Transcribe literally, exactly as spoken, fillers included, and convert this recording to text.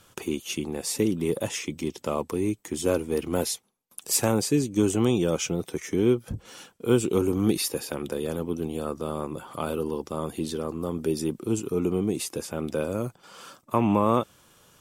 peykinəsəyli əşki girdabı güzər verməz. Sənsiz gözümün yaşını töküb, öz ölümümü istəsəm də, yəni bu dünyadan, ayrılıqdan, hicrandan bezib, öz ölümümü istəsəm də, amma